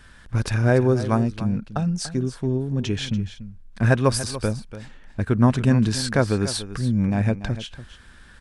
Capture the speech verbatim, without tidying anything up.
But I was like an unskillful magician. I had lost the spell. I could not again discover the spring I had touched.